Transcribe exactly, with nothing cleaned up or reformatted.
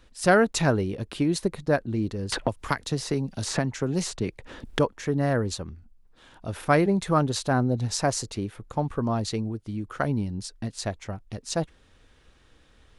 Tsereteli accused the cadet leaders of practicing a centralistic doctrinarism, of failing to understand the necessity for compromising with the Ukrainians, et cetera, et cetera.